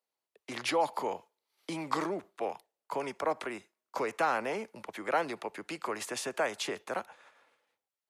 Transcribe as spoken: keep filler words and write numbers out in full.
il gioco in gruppo con i propri coetanei, un po' più grandi, un po' più piccoli, stessa età, eccetera,